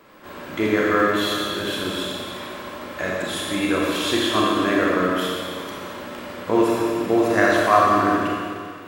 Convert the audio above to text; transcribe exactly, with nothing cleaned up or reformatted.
gigahertz. This is at the speed of six hundred megahertz. Both both has five hundred